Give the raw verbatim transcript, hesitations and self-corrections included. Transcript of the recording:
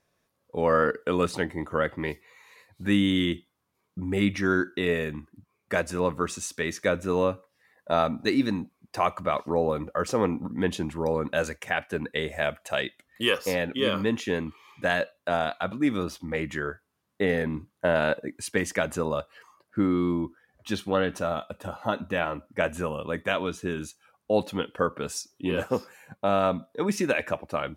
or a listener can correct me, the major in Godzilla versus Space Godzilla. Um, they even talk about Roland, or someone mentions Roland as a Captain Ahab type. Yes. And yeah. we mentioned that, uh, I believe it was Major in uh, Space Godzilla, who just wanted to to hunt down Godzilla. Like that was his ultimate purpose, you yes. know? Um, and we see that a couple times.